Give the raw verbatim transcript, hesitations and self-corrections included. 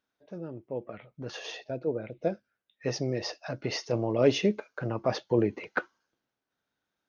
El mètode en Popper de societat oberta és més epistemològic que no pas polític.